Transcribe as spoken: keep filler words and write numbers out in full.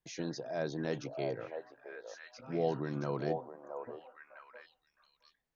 as an educator, Waldron noted.